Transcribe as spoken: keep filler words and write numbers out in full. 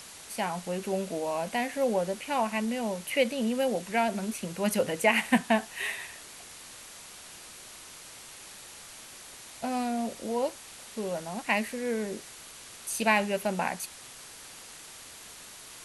想回中国，但是我的票还没有确定，因为我不知道能请多久的假。嗯，我可能还是七八月份吧，